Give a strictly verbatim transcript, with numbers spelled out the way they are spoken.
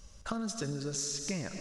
Coniston is a scamp.